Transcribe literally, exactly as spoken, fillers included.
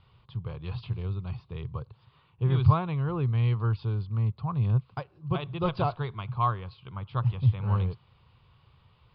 too bad yesterday. It was a nice day, but if it you're planning early May versus May twentieth, I, but I did have to scrape my car yesterday, my truck yesterday morning. Right.